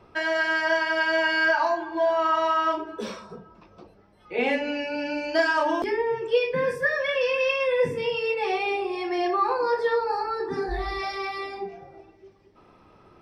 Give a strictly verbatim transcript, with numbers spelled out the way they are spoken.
Allah innahu जिनकी तस्वीर सीने में मौजूद है